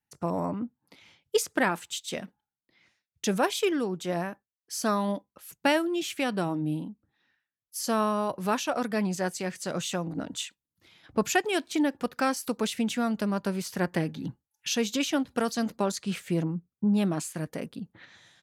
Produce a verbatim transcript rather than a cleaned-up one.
zespołom i sprawdźcie, czy wasi ludzie są w pełni świadomi, co wasza organizacja chce osiągnąć. Poprzedni odcinek podcastu poświęciłam tematowi strategii. sześćdziesiąt procent polskich firm nie ma strategii.